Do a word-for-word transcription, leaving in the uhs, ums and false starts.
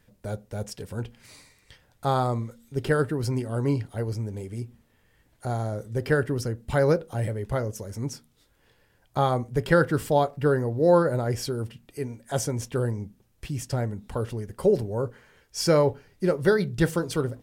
That That's different. Um, the character was in the Army. I was in the Navy. Uh, the character was a pilot. I have a pilot's license. Um, the character fought during a war, and I served, in essence, during peacetime and partially the Cold War. So, you know, very different sort of